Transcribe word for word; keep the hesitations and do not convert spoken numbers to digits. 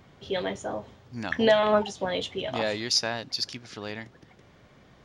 Heal myself. No. No, I'm just one H P off. Yeah, you're sad. Just keep it for later.